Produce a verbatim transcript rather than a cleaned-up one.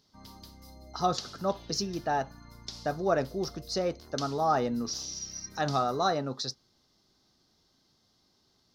hauska knoppi siitä, että vuoden kuusikymmentäseitsemän laajennus, N H L-laajennuksesta